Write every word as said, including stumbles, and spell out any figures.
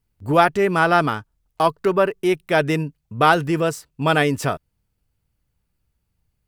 ग्वाटेमालामा October एकका दिन बाल दिवस मनाइन्छ।